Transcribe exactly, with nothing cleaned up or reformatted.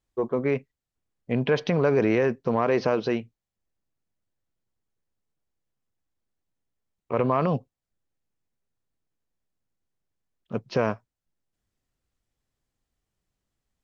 तो क्योंकि इंटरेस्टिंग लग रही है तुम्हारे हिसाब से ही। परमाणु। अच्छा।